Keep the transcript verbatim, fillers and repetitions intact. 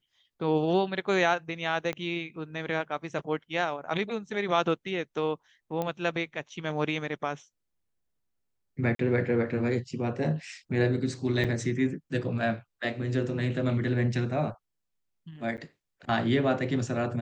तो वो मेरे को याद दिन याद है कि उनने मेरा काफी सपोर्ट किया, और अभी भी उनसे मेरी बात होती है, तो वो मतलब एक अच्छी मेमोरी है मेरे पास। बेटर बेटर बेटर भाई, अच्छी बात है। मेरा भी कुछ स्कूल लाइफ ऐसी थी। देखो मैं बैक बेंचर तो नहीं था, मैं मिडिल बेंचर था। हम्म। बट हाँ, ये बात है कि मैं शरारत